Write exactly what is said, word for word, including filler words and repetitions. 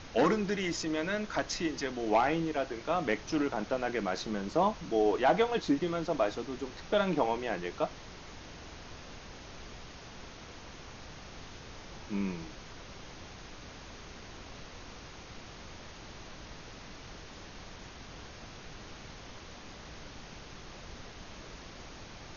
어른들이 있으면은 같이 이제 뭐 와인이라든가 맥주를 간단하게 마시면서 뭐 야경을 즐기면서 마셔도 좀 특별한 경험이 아닐까? 음,